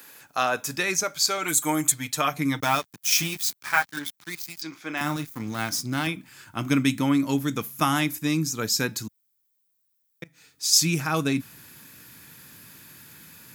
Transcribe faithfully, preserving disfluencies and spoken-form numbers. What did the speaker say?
Uh, today's episode is going to be talking about the Chiefs-Packers preseason finale from last night. I'm going to be going over the five things that I said to see how they